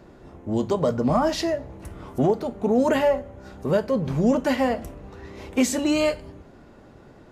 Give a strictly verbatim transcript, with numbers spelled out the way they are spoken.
वो तो बदमाश है, वो तो क्रूर है, वह तो धूर्त है, इसलिए